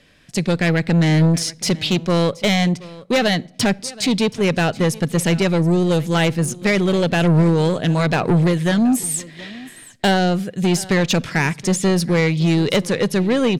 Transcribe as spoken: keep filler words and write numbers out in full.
It's a book I recommend, I recommend to people, to and people. we haven't talked we haven't too deeply about too this, but this idea of a rule of life is very little about a rule and more about rhythms of these spiritual practices where you, it's a, it's a really